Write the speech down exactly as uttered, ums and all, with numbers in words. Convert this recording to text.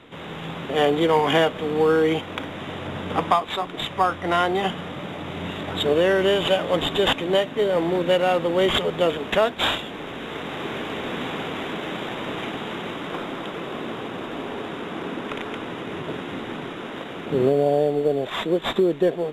and you don't have to worry about something sparking on you. So there it is, that one's disconnected. I'll move that out of the way so it doesn't touch. And then I am going to switch to a different